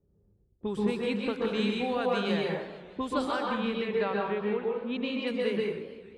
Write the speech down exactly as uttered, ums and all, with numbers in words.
तुसें गी तकलीफ होआ दी ऐ, तुस हड्डियें दे डाक्टरे कोल की नहीं जंदे?